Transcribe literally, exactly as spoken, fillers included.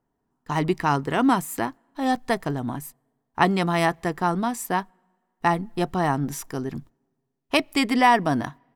Kalbi kaldıramazsa hayatta kalamaz. Annem hayatta kalmazsa ben yapayalnız kalırım. Hep dediler bana,